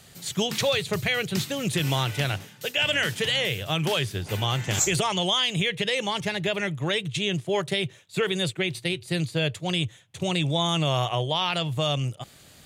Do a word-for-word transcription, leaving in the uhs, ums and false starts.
School choice for parents and students in Montana. The governor today on Voices of Montana is on the line here today. Montana Governor Greg Gianforte serving this great state since uh, twenty twenty-one. Uh, a lot of um,